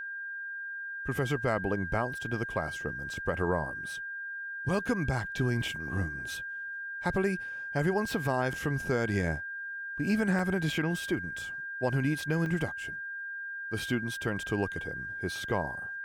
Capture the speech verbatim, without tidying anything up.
Professor Babbling bounced into the classroom and spread her arms. "Welcome back to Ancient Runes. Happily, everyone survived from third year. We even have an additional student, one who needs no introduction." The students turned to look at him, his scar